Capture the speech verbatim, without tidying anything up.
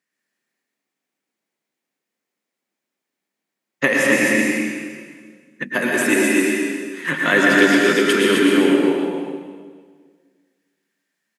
Sí, sí, sí. Antes sí, sí. Ay, sí, estoy de hecho yo vivo.